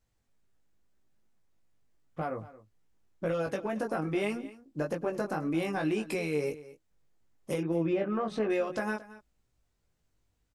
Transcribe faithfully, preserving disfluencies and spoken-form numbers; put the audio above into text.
Claro. Pero date cuenta también, date cuenta también, Ali, que el gobierno se vio tan